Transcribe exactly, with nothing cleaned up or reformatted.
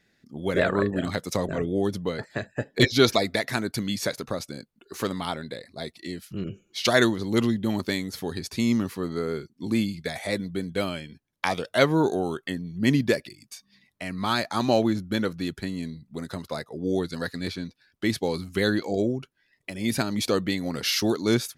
whatever. Yeah, right, we yeah. don't have to talk yeah. about awards, but it's just like that kind of, to me, sets the precedent for the modern day. Like if mm. Strider was literally doing things for his team and for the league that hadn't been done either ever or in many decades. And my, I'm always been of the opinion when it comes to like awards and recognitions, baseball is very old. And anytime you start being on a short list